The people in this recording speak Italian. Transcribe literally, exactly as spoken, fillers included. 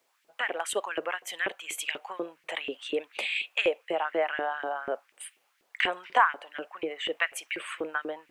per la sua collaborazione artistica con Tricky e per aver uh, cantato in alcuni dei suoi pezzi più fondamentali